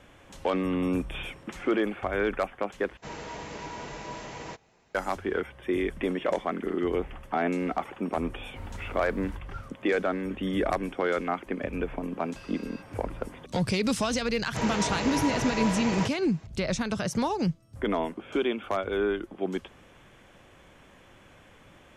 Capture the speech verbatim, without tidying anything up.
Und für den Fall, dass das jetzt der H P F C, dem ich auch angehöre, einen achten Band schreiben, der dann die Abenteuer nach dem Ende von Band sieben fortsetzt. Okay, bevor Sie aber den achten Band schreiben, müssen Sie erstmal den siebten kennen. Der erscheint doch erst morgen. Genau, für den Fall, womit